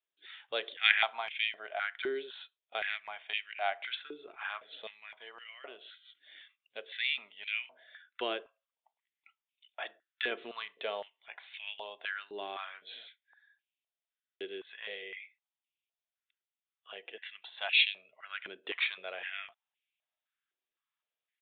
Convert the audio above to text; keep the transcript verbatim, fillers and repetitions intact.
Like, I have my favorite actors, I have my favorite actresses, I have some of my favorite artists that sing, you know, but I definitely don't, like, follow their lives. It is a, like, it's an obsession or, like, an addiction that I have.